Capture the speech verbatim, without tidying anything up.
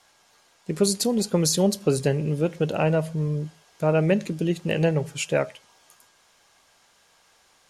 Die Position des Kommissionspräsidenten wird mit einer vom Parlament gebilligten Ernennung verstärkt.